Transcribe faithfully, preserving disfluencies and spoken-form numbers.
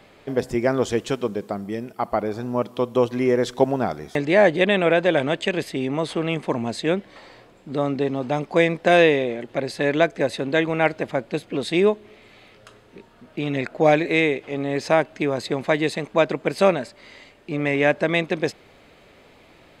Investigan los hechos donde también aparecen muertos dos líderes comunales. El día de ayer en horas de la noche recibimos una información donde nos dan cuenta de, al parecer, la activación de algún artefacto explosivo, y en el cual eh, en esa activación fallecen cuatro personas. Inmediatamente empezamos